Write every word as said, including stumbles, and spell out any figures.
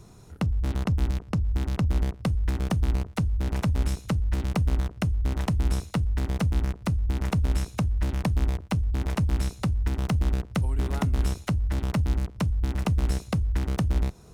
Audio Land.